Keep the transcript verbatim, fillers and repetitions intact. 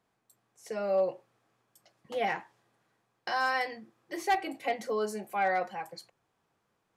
So, yeah. Uh, and the second pen tool isn't Fire Alpaca's.